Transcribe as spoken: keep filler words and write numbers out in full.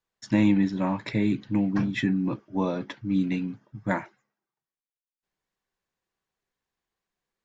Its name is an archaic Norwegian word meaning "wrath".